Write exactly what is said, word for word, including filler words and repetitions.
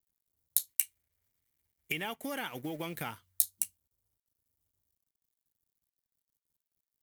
Ina koren agogonka?